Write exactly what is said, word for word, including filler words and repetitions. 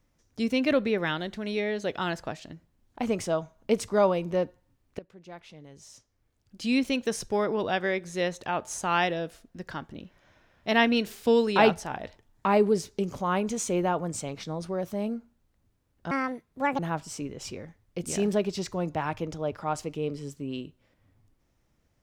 Do you think it'll be around in twenty years? Like, honest question. I think so. It's growing. The the projection is. Do you think the sport will ever exist outside of the company? And I mean fully outside. I, I was inclined to say that when sanctionals were a thing. Um, we're going to have to see this year. It yeah. seems like it's just going back into like CrossFit Games is the